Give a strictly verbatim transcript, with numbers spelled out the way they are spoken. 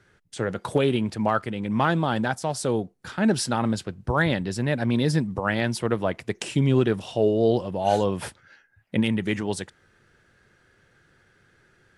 sort of equating to marketing. In my mind, that's also kind of synonymous with brand, isn't it? I mean, isn't brand sort of like the cumulative whole of all of an individual's